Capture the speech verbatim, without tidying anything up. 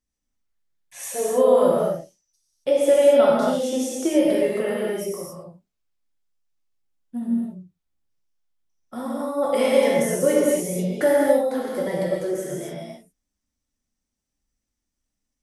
すごい。え、それ今禁止してどれくらいですか？うん。ああ、えー、でもすごいですね。一回も食べてないってことですよね。